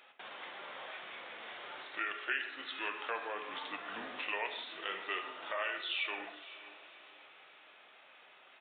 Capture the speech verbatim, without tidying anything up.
Their faces were covered with the blue cloth and the eyes showed